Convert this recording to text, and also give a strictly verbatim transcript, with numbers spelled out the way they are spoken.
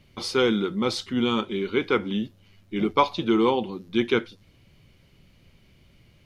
Marcel masculin est rétabli et le parti de l'ordre décapité.